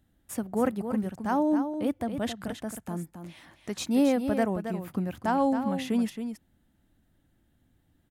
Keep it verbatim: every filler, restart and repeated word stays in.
В городе Кумертау, это Башкортостан. Точнее, по дороге в Кумертау в машине